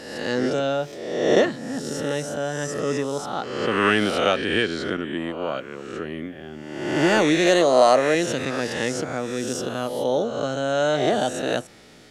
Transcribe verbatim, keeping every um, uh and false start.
And, uh, yeah, it's a nice, uh, nice cozy little spot. So the rain that's about to hit is going to be what? Rain and... Yeah, we've been getting a lot of rain, so I think my tanks are probably just about full, but, uh, yeah, that's, that's